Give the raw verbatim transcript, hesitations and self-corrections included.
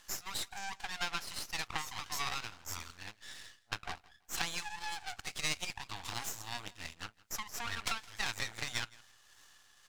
その思考を垂れ流ししてる感覚があるんですよね。なんか採用の目的でいいことを話すぞみたいな、そ, そういう感じでは全然や